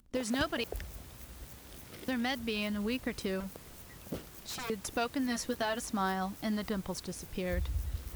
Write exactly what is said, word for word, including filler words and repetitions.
There's nobody. There med be in a week or two. She had spoken this without a smile, and the dimples disappeared.